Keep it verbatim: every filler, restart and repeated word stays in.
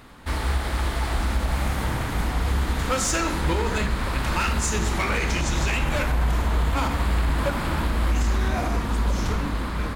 Her self-loathing enhances Pelagius' anger. Ah, but